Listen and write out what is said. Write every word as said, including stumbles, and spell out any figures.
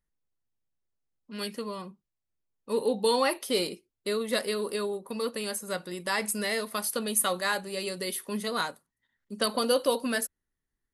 Muito bom. O, o bom é que eu já, eu, eu, como eu tenho essas habilidades, né? Eu faço também salgado e aí eu deixo congelado. Então, quando eu tô começando